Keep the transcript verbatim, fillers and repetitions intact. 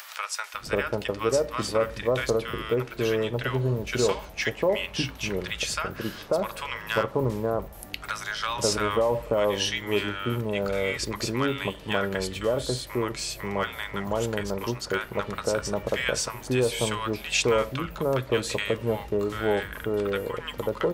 процентов зарядки, двадцать два сорок три. То есть на протяжении трех часов, чуть меньше, чем три часа, смартфон у меня разряжался, разряжался в режиме игры с максимальной яркостью, яркостью, с максимальной нагрузкой, с нагрузкой на процессор. При этом здесь все отлично, только поднес я его к